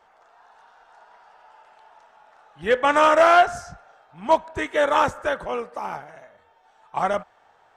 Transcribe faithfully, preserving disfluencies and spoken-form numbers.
ये बनारस मुक्ति के रास्ते खोलता है और अब